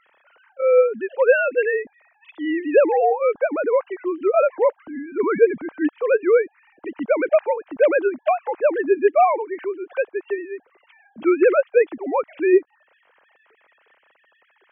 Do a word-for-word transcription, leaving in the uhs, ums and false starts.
Euh, des trois dernières années, qui évidemment euh, permet d'avoir quelque chose de à la fois plus homogène et plus fluide sur la durée, mais qui permet pas qui permet de ne pas s'enfermer dès le départ dans quelque chose de très spécialisé. Deuxième aspect qui est pour moi clé,